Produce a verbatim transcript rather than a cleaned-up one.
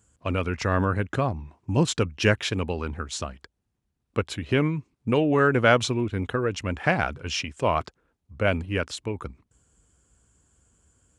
Another charmer had come, most objectionable in her sight. But to him no word of absolute encouragement had, as she thought, been yet spoken.